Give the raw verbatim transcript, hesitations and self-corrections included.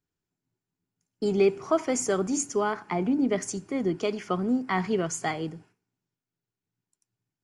Il est professeur d'histoire à l'Université de Californie à Riverside.